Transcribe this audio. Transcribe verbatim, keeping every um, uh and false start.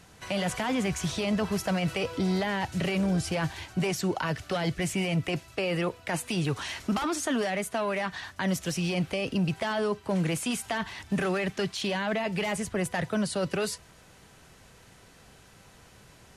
en las calles exigiendo justamente la renuncia de su actual presidente Pedro Castillo. Vamos a saludar a esta hora a nuestro siguiente invitado, congresista Roberto Chiabra. Gracias por estar con nosotros.